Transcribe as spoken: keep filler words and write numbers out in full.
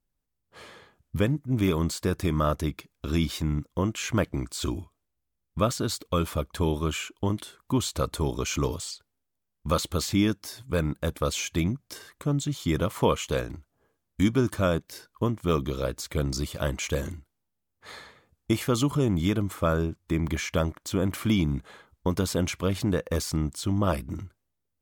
Wenden wir uns der Thematik Riechen und Schmecken zu. Was ist olfaktorisch und gustatorisch los? Was passiert, wenn etwas stinkt, kann sich jeder vorstellen. Übelkeit und Würgereiz können sich einstellen. Ich versuche in jedem Fall, dem Gestank zu entfliehen und das entsprechende Essen zu meiden.